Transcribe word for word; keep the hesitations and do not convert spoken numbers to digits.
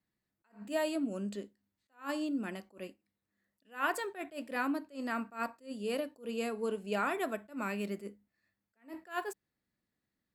அத்தியாயம் ஒன்று. தாயின் மனக்குறை. ராஜம்பேட்டை கிராமத்தை நாம் பார்த்து ஏறக்குறைய ஒரு வியாழ வட்டம் ஆகிறது. கணக்காக